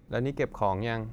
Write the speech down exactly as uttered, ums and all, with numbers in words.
แล้วนี่เก็บของยัง